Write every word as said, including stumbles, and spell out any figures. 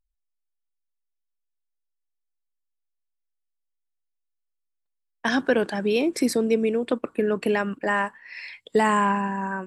Ah, pero está bien, si son diez minutos, porque en lo que la, la, la,